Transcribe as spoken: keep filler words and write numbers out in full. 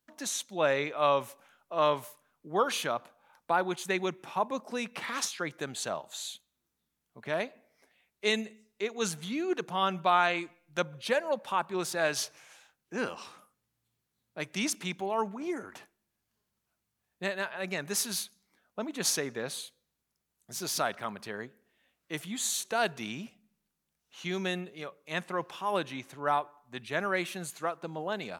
display of, of worship by which they would publicly castrate themselves, okay? And it was viewed upon by the general populace as, ugh, like these people are weird. Now, again, this is, let me just say this. This is a side commentary. If you study human you know, anthropology throughout the generations, throughout the millennia,